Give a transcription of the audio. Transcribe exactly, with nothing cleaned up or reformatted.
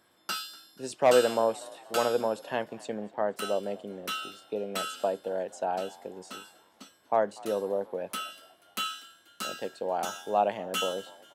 This is probably the most, one of the most time-consuming parts about making this, is getting that spike the right size, because this is hard steel to work with. It takes a while. A lot of hammer blows.